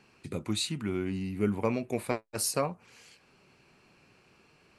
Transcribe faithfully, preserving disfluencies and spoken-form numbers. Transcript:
C'est pas possible, ils veulent vraiment qu'on fasse ça.